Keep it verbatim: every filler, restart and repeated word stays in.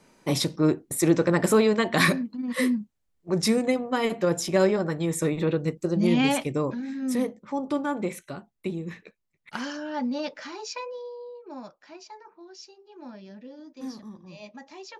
退職するとか、なんかそういうなんかうんうんうん。もうじゅうねんまえとは違うようなニュースをいろいろネットで見るんですね、けど、そうん。れ本当なんですかっていう。ああ、ね、会社にも会社の方針にもよるでうんうんうん。しょうね。ま、退職